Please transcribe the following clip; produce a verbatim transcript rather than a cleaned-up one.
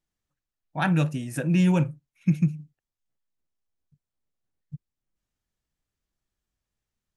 Có ăn được thì dẫn đi luôn.